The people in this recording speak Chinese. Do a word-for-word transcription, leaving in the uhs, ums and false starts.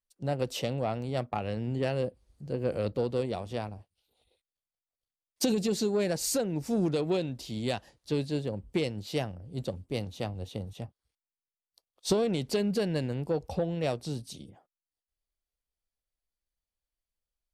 那个拳王一样，把人家的这个耳朵都咬下来。这个就是为了胜负的问题呀、啊，就是这种变相，一种变相的现象。所以你真正的能够空了自己，